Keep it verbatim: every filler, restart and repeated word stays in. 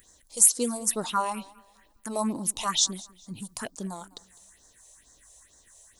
His feelings were high, the moment was passionate, and he cut the knot.